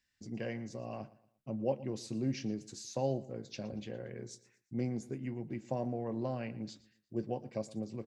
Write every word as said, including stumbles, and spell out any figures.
and gains are and what your solution is to solve those challenge areas means that you will be far more aligned with what the customer's looking